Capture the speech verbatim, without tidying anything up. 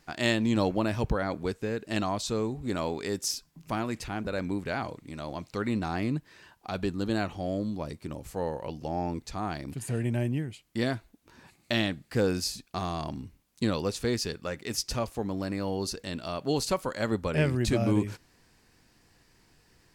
and, you know, want to help her out with it. And also, you know, it's finally time that I moved out. You know, I'm thirty-nine. I've been living at home, like, you know, for a long time. For thirty-nine years. Yeah. And because, um, you know, let's face it, like, it's tough for millennials and, uh, well, it's tough for everybody, everybody. to move.